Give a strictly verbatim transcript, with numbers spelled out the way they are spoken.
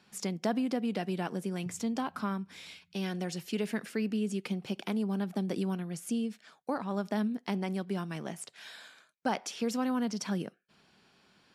w w w dot lizzie langston dot com. And there's a few different freebies. You can pick any one of them that you want to receive or all of them, and then you'll be on my list. But here's what I wanted to tell you.